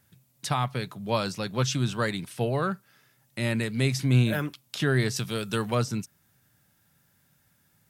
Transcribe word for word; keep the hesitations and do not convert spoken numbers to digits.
topic was, like what she was writing for, and it makes me um, curious if it, there wasn't